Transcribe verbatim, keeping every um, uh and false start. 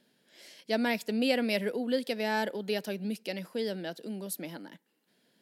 Jag märkte mer och mer hur olika vi är och det har tagit mycket energi av mig att umgås med henne.